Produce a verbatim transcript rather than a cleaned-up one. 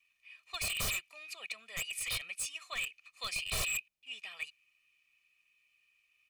或许是工作中的一次什么机会，或许是遇到了